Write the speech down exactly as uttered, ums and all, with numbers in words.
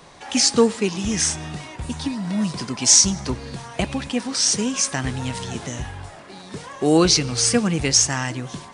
que estou feliz e que muito do que sinto é porque você está na minha vida. Hoje, no seu aniversário,